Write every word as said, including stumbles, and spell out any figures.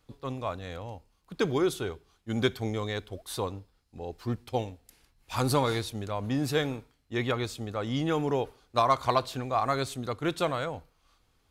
거 아니에요. 그때 뭐였어요? 윤 대통령의 독선, 뭐 불통, 반성하겠습니다. 민생 얘기하겠습니다. 이념으로 나라 갈라치는 거 안 하겠습니다. 그랬잖아요.